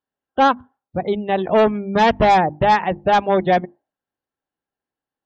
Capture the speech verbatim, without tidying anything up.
فإن الأمة تأثم جميعا